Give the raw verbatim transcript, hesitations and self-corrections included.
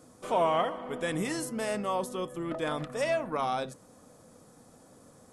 far, but then his men also threw down their rods.